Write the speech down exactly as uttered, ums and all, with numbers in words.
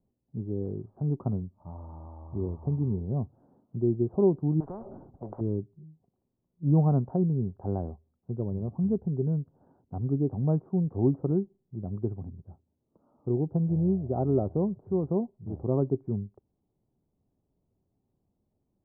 이제 상륙하는 아... 예, 펭귄이에요. 근데 이제 서로 둘이가 이제 이용하는 타이밍이 달라요. 그러니까 뭐냐면 황제 펭귄은 남극의 정말 추운 겨울철을 이 남극에서 보냅니다. 그리고 펭귄이 어... 이제 알을 낳아서 키워서 이제 돌아갈 때쯤